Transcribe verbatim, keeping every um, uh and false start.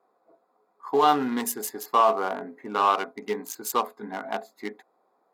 Juan misses his father and Pilar begins to soften her attitude.